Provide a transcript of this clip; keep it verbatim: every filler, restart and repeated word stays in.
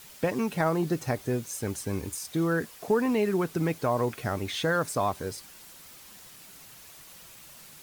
Benton County Detectives Simpson and Stewart coordinated with the McDonald County Sheriff's Office